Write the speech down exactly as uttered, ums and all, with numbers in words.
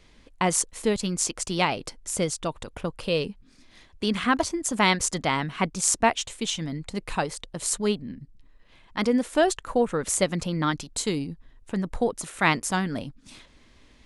As thirteen sixty-eight, says Doctor Cloquet, the inhabitants of Amsterdam had dispatched fishermen to the coast of Sweden, and in the first quarter of seventeen ninety-two, from the ports of France only,